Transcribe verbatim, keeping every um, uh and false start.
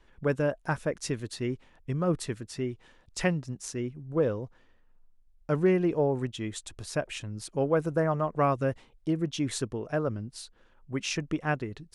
whether affectivity, emotivity, tendency, will, are really all reduced to perceptions, or whether they are not rather irreducible elements which should be added